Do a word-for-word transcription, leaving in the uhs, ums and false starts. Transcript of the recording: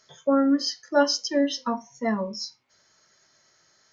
forms clusters of cells.